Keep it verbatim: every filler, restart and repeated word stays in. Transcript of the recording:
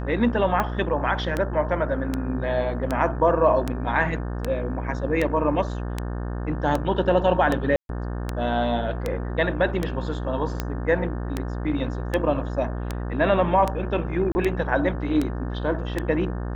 لان انت لو معاك خبره ومعاك شهادات معتمده من جامعات بره او من معاهد محاسبيه بره مصر، انت هتنط ثلاث اربع ليفلات. فكجانب مادي مش باصص له، انا باصص للجانب الاكسبيرينس، الخبره نفسها. ان انا لما اقعد في انترفيو يقول لي انت اتعلمت ايه؟ انت اشتغلت في الشركه دي؟